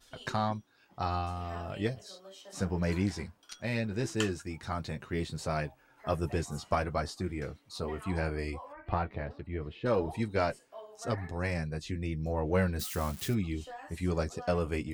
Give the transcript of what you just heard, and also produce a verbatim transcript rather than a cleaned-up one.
dot com. Uh, yes, simple made easy. And this is the content creation side of the business, Buy to Buy Studio. So if you have a podcast, if you have a show, if you've got some brand that you need more awareness drawn to you, if you would like to elevate your